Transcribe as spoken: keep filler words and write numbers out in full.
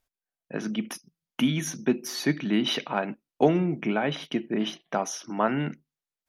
Es gibt diesbezüglich ein Ungleichgewicht, das man